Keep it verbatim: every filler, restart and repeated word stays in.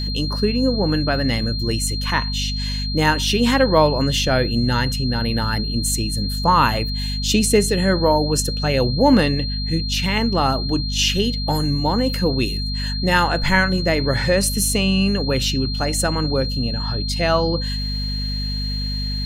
including a woman by the name of Lisa Cash. Now, she had a role on the show in nineteen ninety-nine in season five. She says that her role was to play a woman who Chandler would cheat on Monica with. Now, apparently they rehearsed the scene where she would play someone working in a hotel.